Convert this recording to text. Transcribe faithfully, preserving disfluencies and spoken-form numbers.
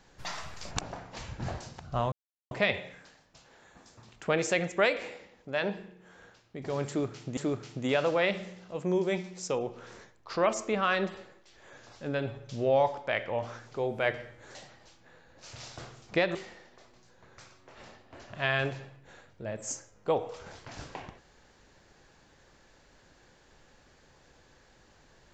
Okay, twenty seconds break, then we go into the, to the other way of moving. So cross behind and then walk back or go back. Get and let's go.